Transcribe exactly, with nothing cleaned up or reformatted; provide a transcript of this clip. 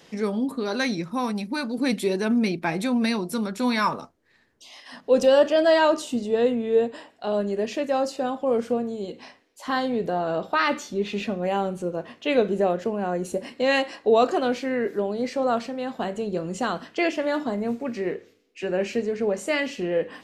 融合了以后，你会不会觉得美白就没有这么重要了？我觉得真的要取决于，呃，你的社交圈或者说你参与的话题是什么样子的，这个比较重要一些。因为我可能是容易受到身边环境影响，这个身边环境不止指的是就是我现实